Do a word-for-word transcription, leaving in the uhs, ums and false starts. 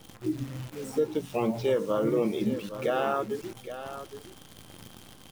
Cette frontière wallonne et picarde